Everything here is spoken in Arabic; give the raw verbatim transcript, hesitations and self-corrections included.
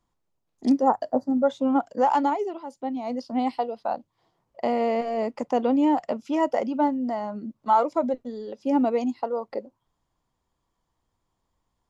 انت اصلا برشلونة؟ لا انا عايزة اروح اسبانيا عادي عشان هي حلوة فعلا. آه كاتالونيا فيها تقريبا آم، معروفة بال... فيها مباني حلوة وكده.